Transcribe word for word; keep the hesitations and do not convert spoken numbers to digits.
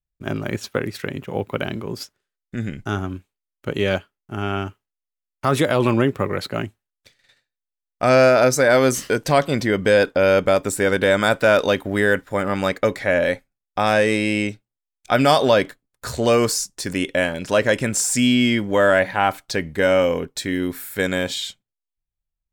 and like it's very strange, awkward angles. Mm-hmm. Um, but yeah, uh, how's your Elden Ring progress going? Uh, I was like, I was uh, talking to you a bit uh, about this the other day. I'm at that like weird point where I'm like, okay, I, I'm not like close to the end. Like I can see where I have to go to finish